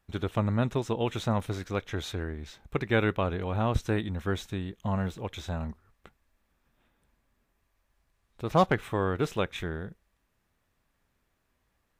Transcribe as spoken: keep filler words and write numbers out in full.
to the Fundamentals of Ultrasound Physics lecture series, put together by the Ohio State University Honors Ultrasound Group. The topic for this lecture